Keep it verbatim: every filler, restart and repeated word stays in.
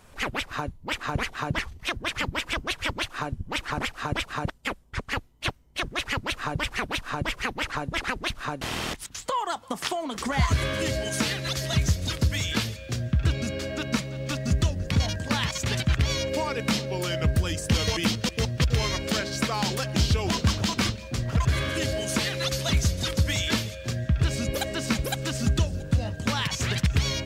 had had had had had had had had had start up the phonograph. This is the place to be. The dope on plastic. Party people in the place to be. Want a fresh style? Let me show you. People's in the place to be. This is this is this is dope on plastic.